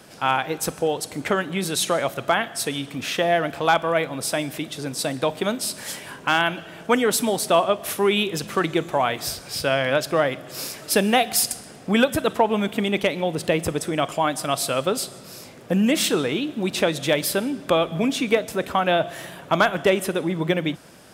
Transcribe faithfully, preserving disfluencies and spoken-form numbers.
Uh, it supports concurrent users straight off the bat, so you can share and collaborate on the same features in the same documents. And when you're a small startup, free is a pretty good price. So that's great. So next, we looked at the problem of communicating all this data between our clients and our servers. Initially, we chose JSON, but once you get to the kind of amount of data that we were going to be